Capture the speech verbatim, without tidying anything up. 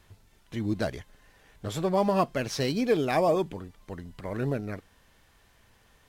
tributaria. Nosotros vamos a perseguir el lavado por, por el problema